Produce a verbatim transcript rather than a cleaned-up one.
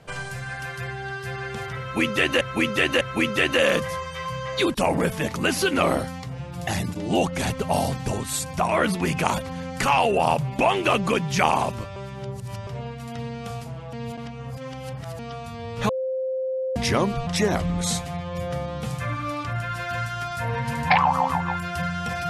We did it! We did it! We did it! You terrific listener! And look at all those stars we got! Cowabunga, good job! Jump Gems.